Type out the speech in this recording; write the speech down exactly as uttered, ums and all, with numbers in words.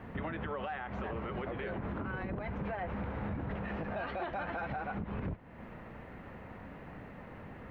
You wanted to relax a little bit. What did okay. you do? I went to bed.